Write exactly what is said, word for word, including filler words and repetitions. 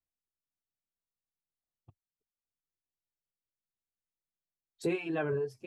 Sí, la verdad es que